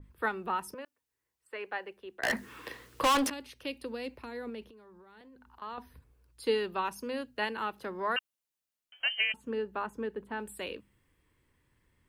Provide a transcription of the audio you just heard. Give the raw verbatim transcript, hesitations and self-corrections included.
from Vossmuth, Saved by the Keeper. Colin Touch kicked away Pyro, making a run off to Vossmuth, then off to Roar. Vossmuth, Vossmuth attempts save.